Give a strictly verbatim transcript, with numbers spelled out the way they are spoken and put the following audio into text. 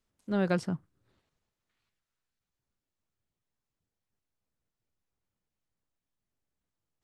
No me calza.